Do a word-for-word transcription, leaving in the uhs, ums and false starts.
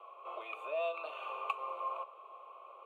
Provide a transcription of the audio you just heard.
We then